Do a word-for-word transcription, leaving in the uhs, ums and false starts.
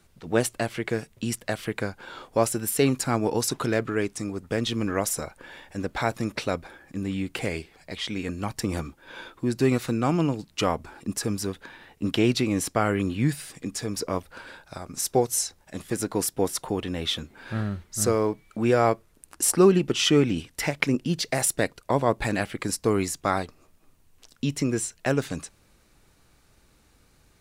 the West Africa, East Africa, whilst at the same time we're also collaborating with Benjamin Rossa and the Python Club in the U K, actually in Nottingham, who is doing a phenomenal job in terms of engaging and inspiring youth in terms of um, sports and physical sports coordination. Mm, so mm. we are slowly but surely tackling each aspect of our Pan-African stories by eating this elephant.